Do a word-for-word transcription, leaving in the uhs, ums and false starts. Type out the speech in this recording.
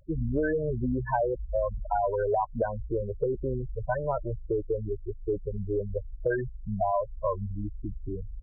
during the height of our lockdown here in the Philippines. If I'm not mistaken, this was taken during the first bout of B C Q.